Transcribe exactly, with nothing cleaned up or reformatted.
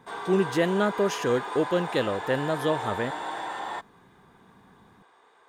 पूण जेन्ना तो शर्ट ओपन केलो तेन्ना जो हांवें